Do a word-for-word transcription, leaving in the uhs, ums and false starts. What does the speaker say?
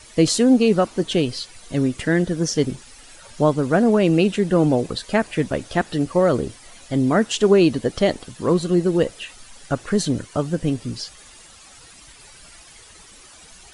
They soon gave up the chase and returned to the city, while the runaway major domo was captured by Captain Coralie and marched away to the tent of Rosalie the Witch, a prisoner of the Pinkies.